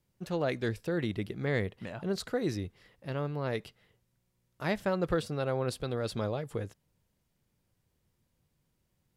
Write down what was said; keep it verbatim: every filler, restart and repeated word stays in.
until like they're thirty to get married. Yeah. And it's crazy. And I'm like, I found the person that I want to spend the rest of my life with.